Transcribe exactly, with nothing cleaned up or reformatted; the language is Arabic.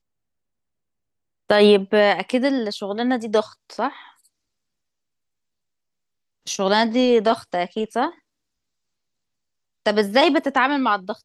طيب آه، اكيد الشغلانة دي ضغط صح؟ الشغلانة دي ضغط اكيد صح؟ طب ازاي بتتعامل مع الضغط؟